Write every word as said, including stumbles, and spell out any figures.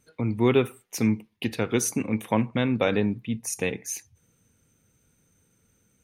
und wurde zum Gitarristen und Frontmann bei den Beatsteaks.